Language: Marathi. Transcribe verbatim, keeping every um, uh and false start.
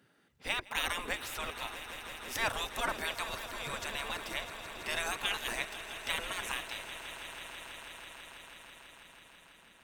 हे प्रारंभिक शुल्क जे रोकड भेटवस्तू योजनेमध्ये दीर्घकाळ आहेत त्यांना जाते.